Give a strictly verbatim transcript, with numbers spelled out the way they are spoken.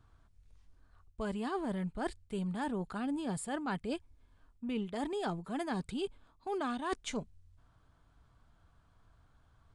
પર્યાવરણ પર તેમના રોકાણની અસર માટે બિલ્ડરની અવગણનાથી હું નારાજ છું.